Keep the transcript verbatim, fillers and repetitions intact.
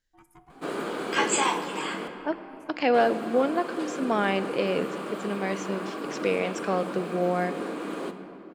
Oh, okay, well, one that comes to mind is it's an immersive experience called The War.